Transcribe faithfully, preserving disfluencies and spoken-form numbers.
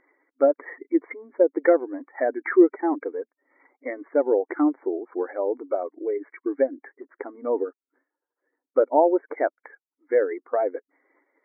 But it seems that the government had a true account of it, and several councils were held about ways to prevent its coming over. But all was kept very private.